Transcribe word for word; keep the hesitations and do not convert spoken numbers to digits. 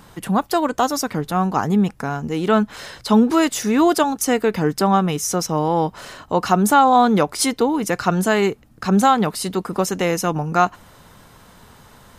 종합적으로 따져서 결정한 거 아닙니까? 근데 이런 정부의 주요 정책을 결정함에 있어서 어, 감사원 역시도 이제 감사의 감사원 역시도 그것에 대해서 뭔가